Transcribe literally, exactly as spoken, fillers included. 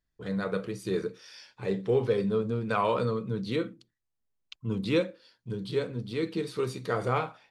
O reinado da princesa. Aí, pô, velho, no, no, na hora- no, no dia, no dia, no dia, no dia que eles foram se casar,